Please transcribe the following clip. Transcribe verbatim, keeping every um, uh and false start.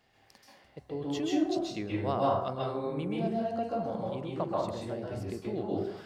えっと、中央値っていうのは、あの、耳慣れない方もいるかもしれないですけど、